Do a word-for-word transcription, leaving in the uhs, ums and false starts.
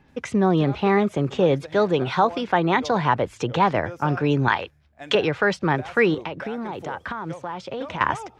six million parents and kids building healthy financial habits together on Greenlight. Get your first month free at greenlight dot com slash A cast.